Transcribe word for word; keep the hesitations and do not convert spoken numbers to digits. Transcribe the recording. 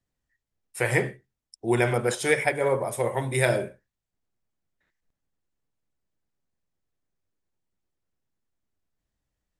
فاهم؟ ولما بشتري حاجه ببقى فرحان بيها قوي.